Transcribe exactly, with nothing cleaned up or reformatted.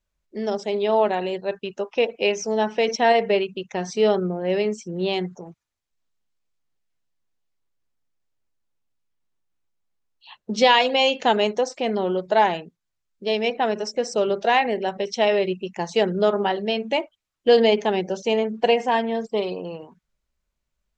No, señora, le repito que es una fecha de verificación, no de vencimiento. Ya hay medicamentos que no lo traen. Ya hay medicamentos que solo traen, es la fecha de verificación. Normalmente los medicamentos tienen tres años de,